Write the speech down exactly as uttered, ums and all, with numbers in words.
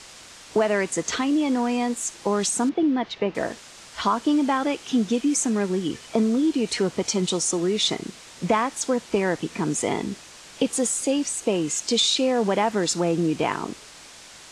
Whether it's a tiny annoyance or something much bigger, talking about it can give you some relief and lead you to a potential solution. That's where therapy comes in. It's a safe space to share whatever's weighing you down.